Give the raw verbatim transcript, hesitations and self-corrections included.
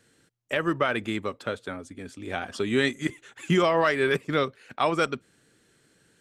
everybody gave up touchdowns against Lehigh. So you ain't you all right. You know, I was at the